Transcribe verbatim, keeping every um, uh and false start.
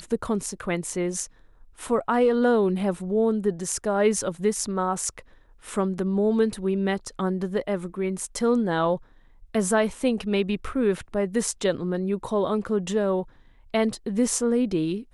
the consequences, for I alone have worn the disguise of this mask from the moment we met under the evergreens till now, as I think may be proved by this gentleman you call Uncle Joe, and this lady